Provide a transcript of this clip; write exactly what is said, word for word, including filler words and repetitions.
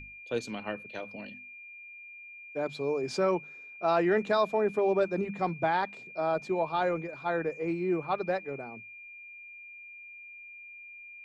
place in my heart for California. Absolutely. So uh, you're in California for a little bit, then you come back uh, to Ohio and get hired at A U. How did that go down?